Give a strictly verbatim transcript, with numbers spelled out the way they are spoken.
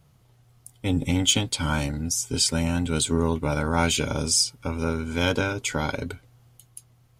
In ancient times, this land was ruled by the Rajas of the Vedda tribe.